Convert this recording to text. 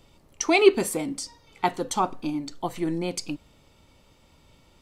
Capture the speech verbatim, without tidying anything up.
twenty percent at the top end of your net income.